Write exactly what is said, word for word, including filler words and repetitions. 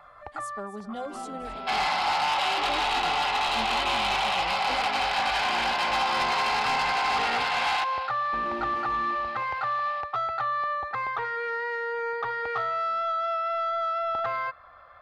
Hesper was no sooner in